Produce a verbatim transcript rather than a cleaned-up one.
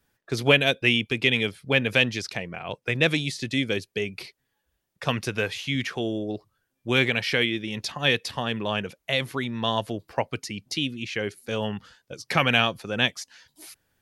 Because when at the beginning of when Avengers came out, they never used to do those big come to the huge hall. We're going to show you the entire timeline of every Marvel property, T V show, film that's coming out for the next